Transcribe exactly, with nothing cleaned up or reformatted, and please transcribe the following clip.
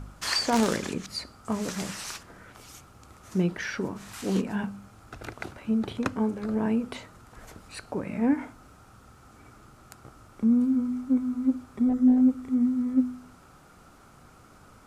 separates our, make sure we are painting on the right square. Mm-hmm.